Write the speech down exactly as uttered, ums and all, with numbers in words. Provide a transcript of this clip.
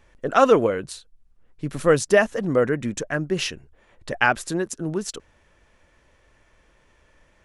In other words, he prefers death and murder due to ambition, to abstinence and wisdom.